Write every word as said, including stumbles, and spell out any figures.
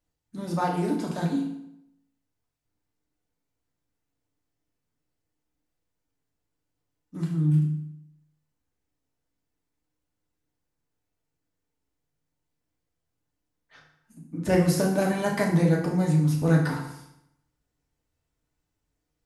No es válido, total. Ujú. ¿Te gusta andar en la candela, como decimos por acá?